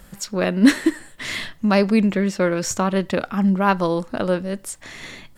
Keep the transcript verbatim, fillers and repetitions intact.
That's when my winter sort of started to unravel a little bit.